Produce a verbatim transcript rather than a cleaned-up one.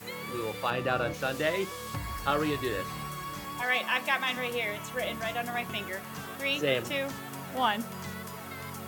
We will find out on Sunday. How are you gonna do this? All right, I've got mine right here. It's written right under my finger. Three, Same. two, one.